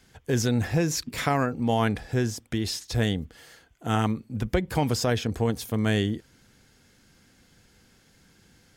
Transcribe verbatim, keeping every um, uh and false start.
is in his current mind his best team. Um, the big conversation points for me